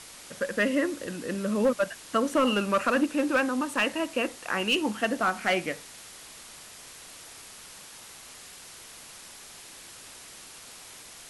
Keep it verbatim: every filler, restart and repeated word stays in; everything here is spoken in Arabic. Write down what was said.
ف- فاهم ال- اللي هو بدأت توصل للمرحلة دي، فهمت بقى ان هما ساعتها كانت عينيهم خدت على حاجة.